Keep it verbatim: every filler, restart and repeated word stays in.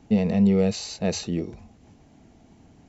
in N U S S U.